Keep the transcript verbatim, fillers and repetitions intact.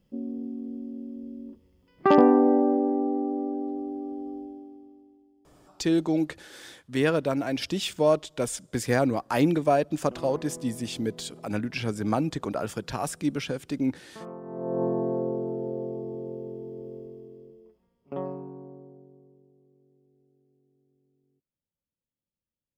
Tilgung wäre dann ein Stichwort, das bisher nur Eingeweihten vertraut ist, die sich mit analytischer Semantik und Alfred Tarski beschäftigen.